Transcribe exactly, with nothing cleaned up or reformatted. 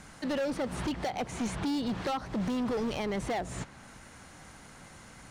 durante a distrita existia e torta bingo um N S S.